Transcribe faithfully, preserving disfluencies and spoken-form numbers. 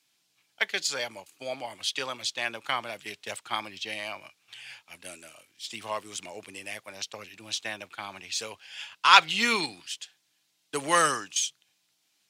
I could say I'm a former, I'm still in my stand-up comedy. I did Def Comedy Jam. I've done, uh, Steve Harvey was my opening act when I started doing stand-up comedy. So I've used the words